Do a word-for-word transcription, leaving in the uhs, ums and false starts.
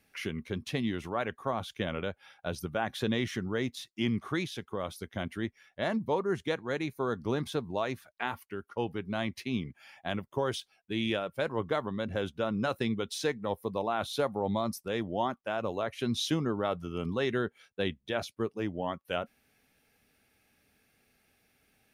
continues right across Canada as the vaccination rates increase across the country and voters get ready for a glimpse of life after COVID nineteen. And of course, the uh, federal government has done nothing but signal for the last several months they want that election sooner rather than later. They desperately want that